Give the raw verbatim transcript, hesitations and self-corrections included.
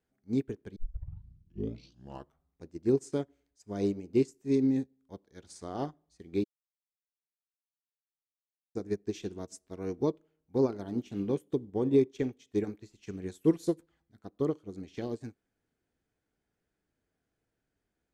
ни предприятия. Поделился своими действиями от эр эс а Сергей. За две тысячи двадцать второй год был ограничен доступ более чем к четырем тысячам ресурсов, на которых размещалась информация.